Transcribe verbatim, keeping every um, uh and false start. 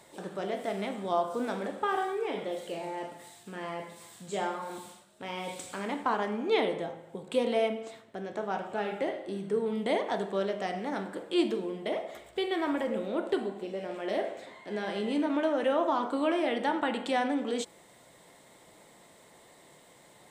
അതുപോലെ തന്നെ വാക്കും നമ്മൾ പറഞ്ഞെഴുതുക. ക്യാബ്, മാപ്പ്, ജാം, മാറ്റ്, അങ്ങനെ പറഞ്ഞെഴുതുക. ഓക്കെ അല്ലേ? അപ്പം ഇന്നത്തെ വർക്കായിട്ട് ഇതും ഉണ്ട്, അതുപോലെ തന്നെ നമുക്ക് ഇതും ഉണ്ട്. പിന്നെ നമ്മുടെ നോട്ട് ബുക്കിൽ നമ്മൾ ഇനി നമ്മൾ ഓരോ വാക്കുകൾ എഴുതാൻ പഠിക്കുകയെന്ന് ഇംഗ്ലീഷ്